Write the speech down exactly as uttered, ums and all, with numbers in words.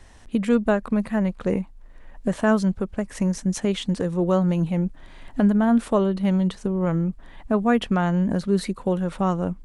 He drew back mechanically, a thousand perplexing sensations overwhelming him, and the man followed him into the room, a white man, as Lucy called her father.